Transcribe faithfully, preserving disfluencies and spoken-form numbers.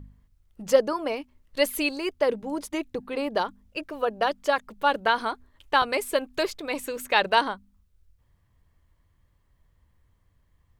ਜਦੋਂ ਮੈਂ ਰਸੀਲੇ ਤਰਬੂਜ ਦੇ ਟੁਕੜੇ ਦਾ ਇੱਕ ਵੱਡਾ ਚੱਕ ਭਰਦਾ ਹਾਂ ਤਾਂ ਮੈਂ ਸੰਤੁਸ਼ਟ ਮਹਿਸੂਸ ਕਰਦਾ ਹਾਂ।